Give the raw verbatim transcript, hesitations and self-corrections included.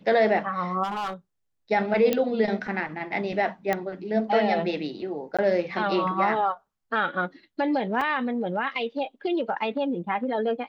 ก็เลยแบบอ๋อยังไม่ได้รุ่งเรืองขนาดนั้นอันนี้แบบยังเริ่มเต้นยังเบออ บีอยู่ก็เลยอ๋อทำเองทุกอย่างอ่าอ่ามันเหมือนว่ามันเหมือนว่าไอเทมขึ้นอยู่กับไอเทมสินค้าที่เราเลือกใช่